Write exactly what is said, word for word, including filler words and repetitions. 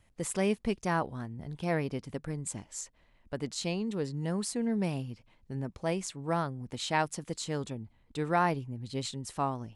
The slave picked out one and carried it to the princess. But the change was no sooner made than the place rung with the shouts of the children, deriding the magician's folly.